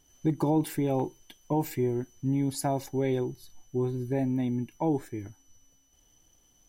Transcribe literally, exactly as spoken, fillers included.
The goldfield Ophir, New South Wales was then named Ophir.